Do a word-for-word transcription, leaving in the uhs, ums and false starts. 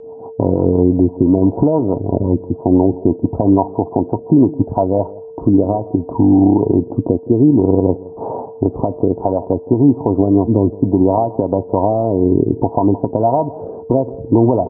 euh, de ces mêmes fleuves euh, qui sont donc qui prennent leur source en Turquie, mais qui traversent tout l'Irak et tout et toute la Syrie. Le, la, le Frat traverse la Syrie, ils se rejoignent dans le sud de l'Irak, à Bassora, et, et pour former le Fath al-Arab. Bref, donc voilà,